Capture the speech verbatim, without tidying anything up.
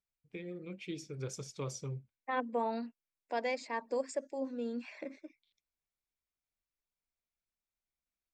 ter notícias dessa situação. Tá bom. Pode deixar, torça por mim.